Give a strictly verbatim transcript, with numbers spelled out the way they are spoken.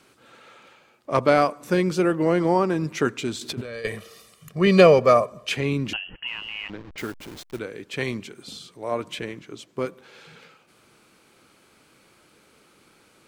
about things that are going on in churches today. We know about changes in churches today, changes, a lot of changes, but